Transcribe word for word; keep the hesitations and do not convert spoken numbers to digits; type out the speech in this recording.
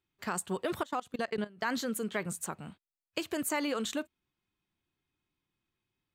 Podcast, wo Impro-SchauspielerInnen Dungeons and Dragons zocken. Ich bin Sally und schlüpfe